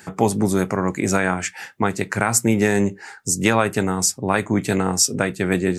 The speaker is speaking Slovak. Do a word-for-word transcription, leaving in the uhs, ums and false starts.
Pozbudzuje prorok Izajáš. Majte krásny deň, zdieľajte nás, lajkujte nás, dajte vedieť